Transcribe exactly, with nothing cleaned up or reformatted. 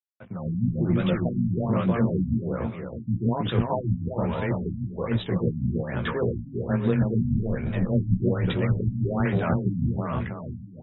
No, you can also follow on Facebook, Instagram, and Twitter, and LinkedIn, and go to why dot com.